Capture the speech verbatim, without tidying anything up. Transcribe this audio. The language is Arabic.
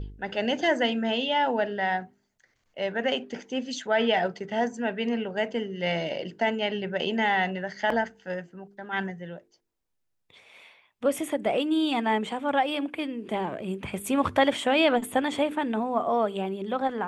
مكانتها زي ما هي، ولا آه، بدأت تختفي شوية أو تتهز ما بين اللغات ال- التانية اللي بقينا ندخلها في في مجتمعنا دلوقتي؟ بصي صدقيني انا مش عارفه الراي ممكن ت- يعني تحسيه مختلف شويه، بس انا شايفه ان هو اه يعني اللغه